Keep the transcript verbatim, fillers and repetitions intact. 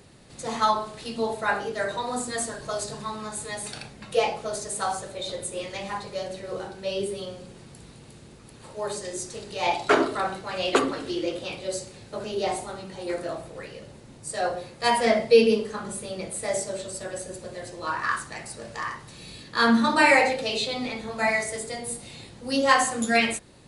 to help people from either homelessness or close to homelessness get close to self-sufficiency, and they have to go through amazing courses to get from point A to point B. They can't just, okay, yes, let me pay your bill for you. So that's a big encompassing. It says social services, but there's a lot of aspects with that. Um, homebuyer education and homebuyer assistance. We have some grants